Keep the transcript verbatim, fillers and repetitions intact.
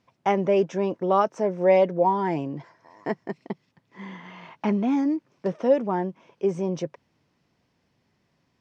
and they drink lots of red wine. And then the third one is in Japan.